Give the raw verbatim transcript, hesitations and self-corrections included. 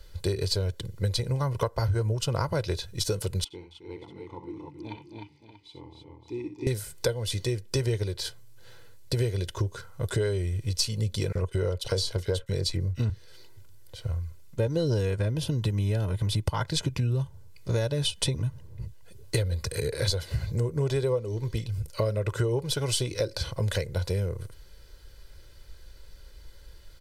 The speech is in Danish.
Det, altså, det, man tænker, nogle gange vil godt bare høre motoren arbejde lidt, i stedet for den skal koble ind. Ja, ja, ja. Så, så det, det, der kan man sige, det, det virker lidt det virker lidt kuk at køre i, i tiende gear, når du kører tres til halvfjerds kilometer i timen. Mm. Så. Hvad med, hvad med sådan det mere, hvad kan man sige, praktiske dyder? Hverdagstingene? Jamen, altså, nu, nu er det, det var en åben bil, og når du kører åben, så kan du se alt omkring dig. Det er jo